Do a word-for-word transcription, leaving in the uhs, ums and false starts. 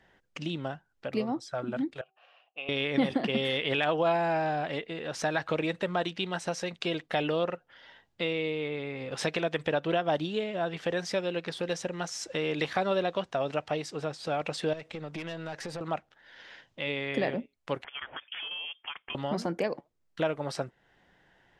clima, perdón, ¿Clima? no sé hablar, Ujú. claro, eh, en el que el agua, eh, eh, o sea, las corrientes marítimas hacen que el calor, eh, o sea, que la temperatura varíe a diferencia de lo que suele ser más eh, lejano de la costa, otros países, o sea, otras ciudades que no tienen acceso al mar. Claro, Eh, porque como como Santiago. claro, como Santiago.